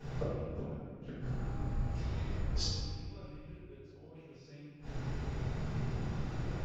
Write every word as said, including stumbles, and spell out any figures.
So I'm glad they did. It's always the same.